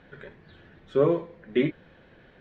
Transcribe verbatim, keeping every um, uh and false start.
Okay, so D